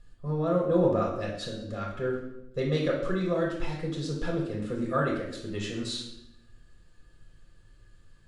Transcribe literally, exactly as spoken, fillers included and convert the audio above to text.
"Oh, I don't know about that," said the doctor. "They make up pretty large packages of pemmican for the Arctic expeditions."